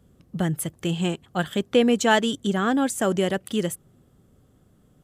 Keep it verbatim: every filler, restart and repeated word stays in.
बन सकते हैं और खित्ते में जारी ईरान और सऊदी अरब की